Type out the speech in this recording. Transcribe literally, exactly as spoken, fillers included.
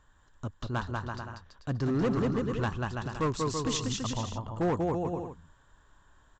A plot, a deliberate plot to throw suspicion upon Gordon.